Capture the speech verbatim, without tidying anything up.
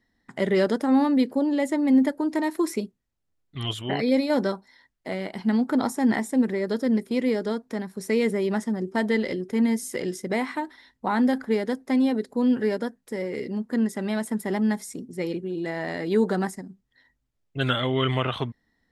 الرياضات عموما بيكون لازم ان انت تكون تنافسي في مظبوط. اي رياضة. آه، احنا ممكن اصلا نقسم الرياضات ان في رياضات تنافسية زي مثلا البادل، التنس، السباحة. وعندك رياضات تانية بتكون رياضات آه، ممكن نسميها مثلا سلام نفسي زي اليوجا مثلا. انا اول مره اخد